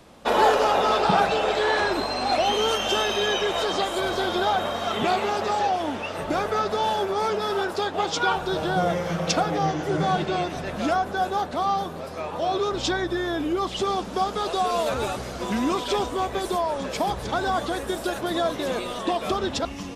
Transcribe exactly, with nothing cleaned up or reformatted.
Çıkarttı ki Kenan Günaydın yerden knockout olur şey değil. Yusuf Mehmetov Yusuf Mehmetov çok felaket bir tekme geldi. Doktor